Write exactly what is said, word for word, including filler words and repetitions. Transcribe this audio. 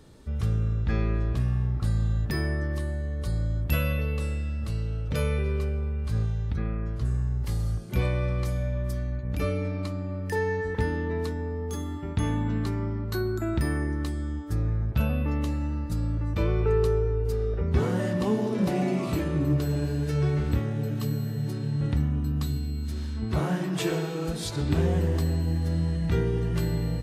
Just a man.